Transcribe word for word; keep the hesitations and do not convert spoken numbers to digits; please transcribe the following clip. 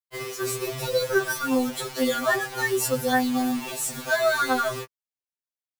そして手の部分もちょっと柔らかい素材なんですが、